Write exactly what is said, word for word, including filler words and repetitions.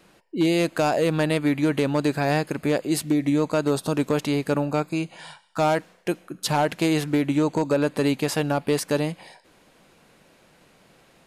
ये का ये मैंने वीडियो डेमो दिखाया है। कृपया इस वीडियो का दोस्तों रिक्वेस्ट यही करूँगा कि काट छाट के इस वीडियो को गलत तरीके से ना पेश करें।